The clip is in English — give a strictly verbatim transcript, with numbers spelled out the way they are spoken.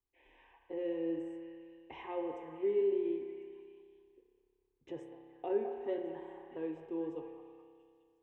is how it's really just opened those doors of